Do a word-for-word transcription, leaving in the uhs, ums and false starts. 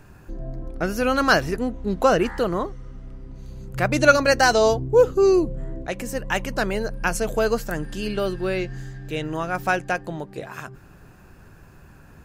Antes era una madre con un cuadrito, ¿no? Capítulo completado. ¡Woohoo! Hay que ser, hay que también hacer juegos tranquilos, güey. Que no haga falta como que... Ah,